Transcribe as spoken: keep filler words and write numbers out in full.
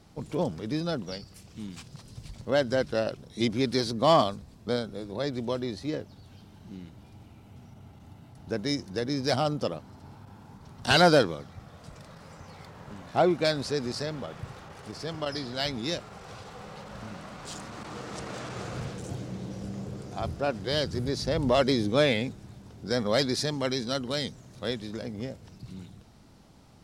To whom? It is not going. Hmm. Where that, uh, if it is gone, then why the body is here? Hmm. That is, that is the hantara, another body. Hmm. How you can say the same body? The same body is lying here. Hmm. After death, if the same body is going, then why the same body is not going? Why it is lying here?